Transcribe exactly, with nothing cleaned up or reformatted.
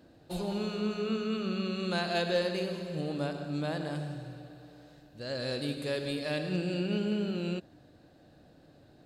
ثم أبلغه مأمنه ذلك بأن